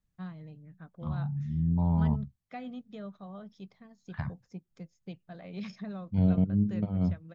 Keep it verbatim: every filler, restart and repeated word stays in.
ได้อะไรเงี้ยค่ะเพราะอ๋ว่าอมันใกล้นิดเดียวเขาก็คิดห้าสิบครับหกสิบเจ็ดสิบอะไรอย่างเงี้ยเราอืเราก็เตือนคุณแชมป์ม